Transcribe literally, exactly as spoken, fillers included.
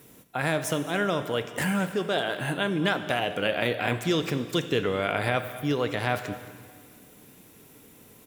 I have some, I don't know if like, I don't know, I feel bad. I mean, not bad, but I, I, I feel conflicted, or I have feel like I have, con-